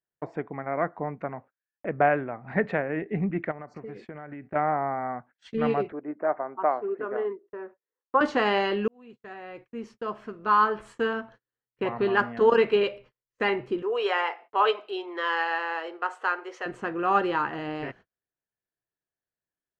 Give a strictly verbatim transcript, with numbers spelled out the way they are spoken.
forse come la raccontano, è bella, cioè indica una Sì, professionalità, una sì, maturità fantastica. assolutamente. Poi c'è lui, c'è Christoph Waltz, che è Mamma mia. quell'attore che, senti, lui è poi in, eh, in Bastardi senza gloria, Sì. è